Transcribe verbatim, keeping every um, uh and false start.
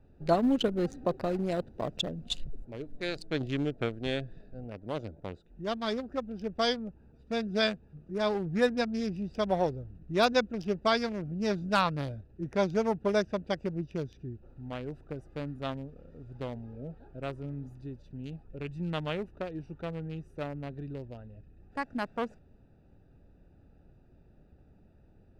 w domu, żeby spokojnie odpocząć. Majówkę spędzimy pewnie nad Morzem Polskim. Ja majówkę, proszę Panią, spędzę, ja uwielbiam jeździć samochodem. Jadę, proszę Panią, w nieznane i każdemu polecam takie wycieczki. Majówkę spędzam w domu razem z dziećmi. Rodzinna majówka i szukamy miejsca na grillowanie. Tak, nad Polską